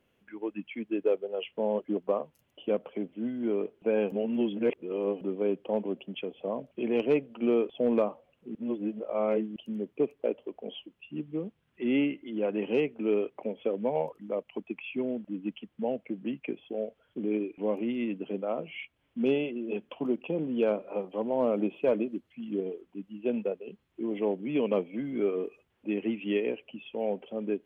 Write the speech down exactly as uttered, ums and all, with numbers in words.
Bureau d'études et d'aménagement urbain qui a prévu euh, vers Mondosne euh, devait étendre Kinshasa. Et les règles sont là. Qui ne peuvent pas être constructibles et il y a des règles concernant la protection des équipements publics que sont les voiries et drainages, mais pour lequel il y a vraiment un laisser-aller depuis euh, des dizaines d'années. Et aujourd'hui, on a vu euh, des rivières qui sont en train d'être